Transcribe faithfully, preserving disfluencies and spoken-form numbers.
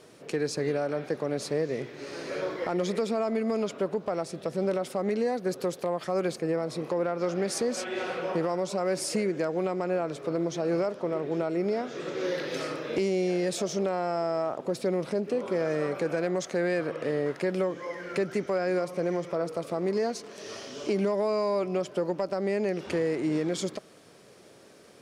Quiere seguir adelante con ese ERE. A nosotros ahora mismo nos preocupa la situación de las familias, de estos trabajadores que llevan sin cobrar dos meses y vamos a ver si de alguna manera les podemos ayudar con alguna línea. Y eso es una cuestión urgente que, que tenemos que ver eh, qué, es lo, qué tipo de ayudas tenemos para estas familias y luego nos preocupa también el que, y en eso está